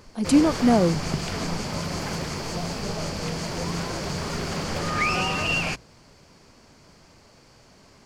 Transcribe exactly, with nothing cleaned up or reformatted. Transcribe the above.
I do not know.